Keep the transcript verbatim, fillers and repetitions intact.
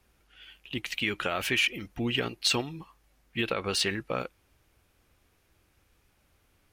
Liegt geografisch im Bujant-Sum, wird aber selber